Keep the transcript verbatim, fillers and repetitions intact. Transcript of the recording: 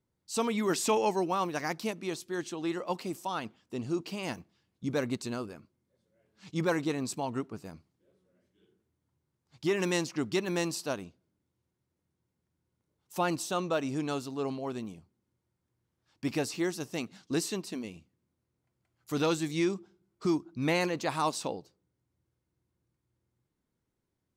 Some of you are so overwhelmed, like, I can't be a spiritual leader. Okay, fine. Then who can? You better get to know them. You better get in a small group with them. Get in a men's group. Get in a men's study. Find somebody who knows a little more than you. Because here's the thing. Listen to me. For those of you who manage a household,